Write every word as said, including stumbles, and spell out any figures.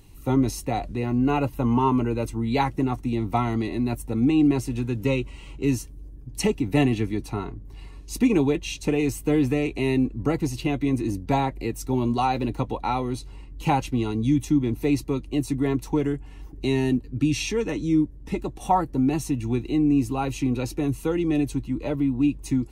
thermostat. They are not a thermometer that's reacting off the environment. And that's the main message of the day, is take advantage of your time. Speaking of which, today is Thursday and Breakfast of Champions is back. It's going live in a couple hours. Catch me on YouTube and Facebook, Instagram, Twitter, and be sure that you pick apart the message within these live streams. I spend thirty minutes with you every week to